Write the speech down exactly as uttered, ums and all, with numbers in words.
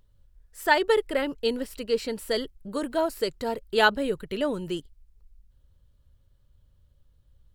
Cyber crime investigation cell Gurgaon sector యాభై ఒకటిలో ఉంది.